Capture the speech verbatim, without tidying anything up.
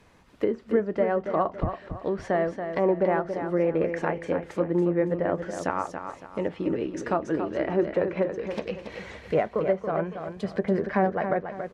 this Riverdale top. Also, anybody else really excited for the new Riverdale to start in a few weeks? Can't believe it. Hope Jughead's okay. But yeah, I've got this on just because it's kind of like red.